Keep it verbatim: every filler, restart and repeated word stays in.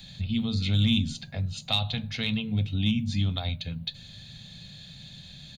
He was released and started training with Leeds United.